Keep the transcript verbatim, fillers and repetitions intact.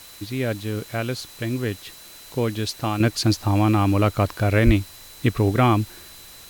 ਜੀ ਅੱਜ Alice spring ਵਿੱਚ ਕੁਝ ਸਥਾਨਕ ਸੰਸਥਾਵਾਂ ਨਾਲ ਮੁਲਾਕਾਤ ਕਰ ਰਹੇ ਨੇ। ਇਹ ਪ੍ਰੋਗਰਾਮ